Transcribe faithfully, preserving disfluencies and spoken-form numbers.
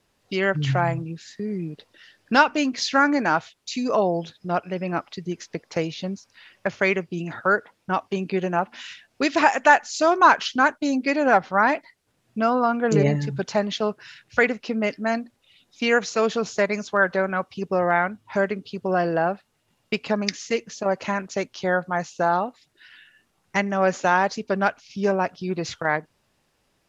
fear of mm-hmm. trying new food, not being strong enough, too old, not living up to the expectations, afraid of being hurt, not being good enough. We've had that so much, not being good enough, right? No longer living yeah. to potential, afraid of commitment, fear of social settings where I don't know people around, hurting people I love, becoming sick so I can't take care of myself, and no anxiety, but not feel like you described.